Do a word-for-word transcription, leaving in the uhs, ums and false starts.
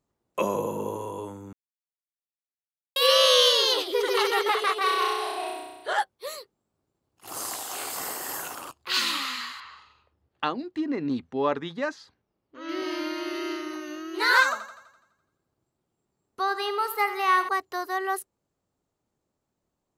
Um... ¿Aún tienen hipo, ardillas? Mm, ¡no! ¿Podemos darle agua a todos los